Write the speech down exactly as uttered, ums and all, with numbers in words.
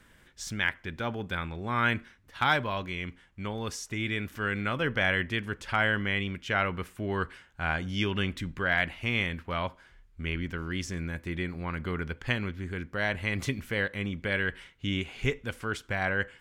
Smacked a double down the line. Tie ball game. Nola stayed in for another batter. Did retire Manny Machado before uh, yielding to Brad Hand. Well, maybe the reason that they didn't want to go to the pen was because Brad Hand didn't fare any better. He hit the first batter,